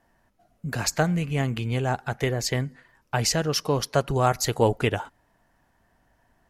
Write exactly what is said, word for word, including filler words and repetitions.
Gaztandegian ginela atera zen Aizarozko ostatua hartzeko aukera.